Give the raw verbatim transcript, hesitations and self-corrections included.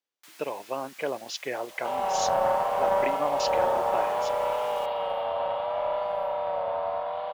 trova anche la moschea al-Khamis, la prima moschea del paese.